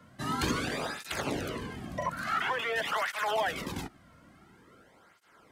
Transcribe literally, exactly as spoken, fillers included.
Friendly aircraft on the way.